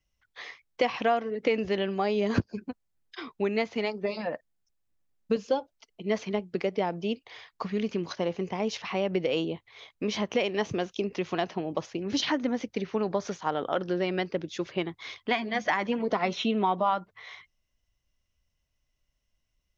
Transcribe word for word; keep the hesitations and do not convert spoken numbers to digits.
تحرر تنزل المية. والناس هناك زي بالظبط. الناس هناك بجد يا عابدين كوميونيتي مختلف، انت عايش في حياة بدائية. مش هتلاقي الناس ماسكين تليفوناتهم وباصين، مفيش حد ماسك تليفونه وباصص على الأرض زي ما انت بتشوف هنا. لا، الناس قاعدين متعايشين مع بعض.